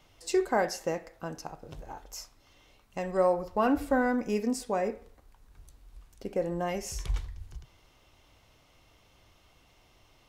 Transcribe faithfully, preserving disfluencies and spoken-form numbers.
two cards thick on top of that. And roll with one firm, even swipe to get a nice